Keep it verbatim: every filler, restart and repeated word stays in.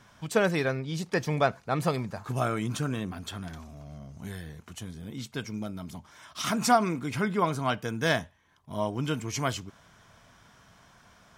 부천에서 일하는 이십 대 중반 남성입니다. 그 봐요. 인천에 많잖아요. 예, 부천에서는 이십 대 중반 남성. 한참 그 혈기왕성할 때인데 어, 운전 조심하시고요.